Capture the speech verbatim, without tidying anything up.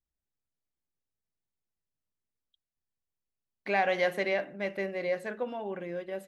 Claro, ya sería, me tendería a ser como aburrido ya